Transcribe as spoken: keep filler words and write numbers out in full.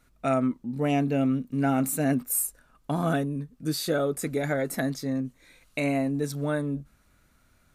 um, random nonsense on the show to get her attention. And this one